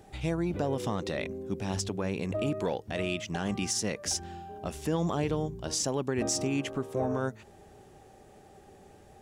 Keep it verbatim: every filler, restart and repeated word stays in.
Harry Belafonte, who passed away in April at age ninety-six. A film idol, a celebrated stage performer,